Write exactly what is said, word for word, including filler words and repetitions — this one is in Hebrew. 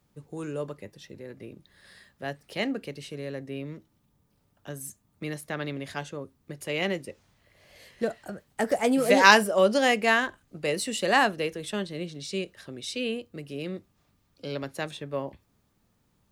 והוא לא בקטע של ילדים. ואת כן בקטע של ילדים, אז מן הסתם אני מניחה שהוא מציין את זה. לא, אני... ואז אני... עוד רגע, באיזשהו שלב, דייט ראשון, שני, שלישי, חמישי, מגיעים למצב שבו